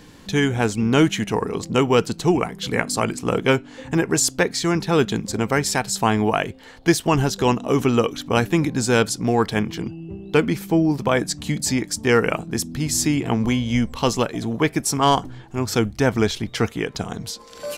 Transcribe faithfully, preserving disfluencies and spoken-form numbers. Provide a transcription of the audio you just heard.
two has no tutorials, no words at all actually outside its logo, and it respects your intelligence in a very satisfying way. This one has gone overlooked, but I think it deserves more attention. Don't be fooled by its cutesy exterior. This P C and Wii U puzzler is wicked smart and also devilishly tricky at times.